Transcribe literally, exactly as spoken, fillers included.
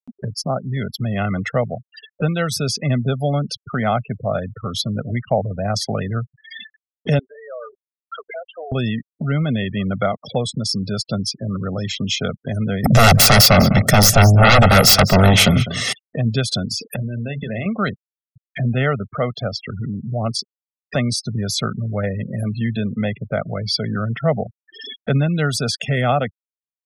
It's not you, it's me, I'm in trouble. Then there's this ambivalent, preoccupied person that we call the vacillator, and they are perpetually ruminating about closeness and distance in the relationship, and they, they're obsessive because they're worried about separation and distance, and then they get angry, and they are the protester who wants things to be a certain way, and you didn't make it that way, so you're in trouble. And then there's this chaotic